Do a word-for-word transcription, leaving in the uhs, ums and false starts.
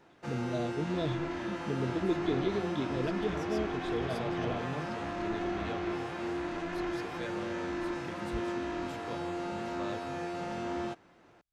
Mình, à, cũng, a, mình mình cũng lưng chừng với cái công việc này lắm chứ hổng có thực sự là hài lòng đâu. Donner le meilleur de nous, c'est c'est faire, heu, quel que soit le support,